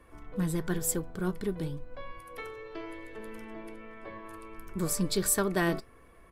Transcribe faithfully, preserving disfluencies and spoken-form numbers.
mas é para o seu próprio bem. Vou sentir saudade